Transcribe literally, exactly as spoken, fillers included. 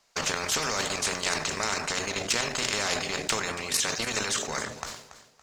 cioè non solo agli insegnanti ma anche ai dirigenti e ai direttori amministrativi delle scuole.